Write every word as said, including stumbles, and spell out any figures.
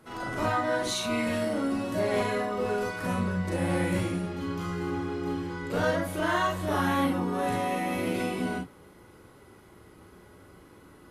I promise you there will come a day, butterfly flying away.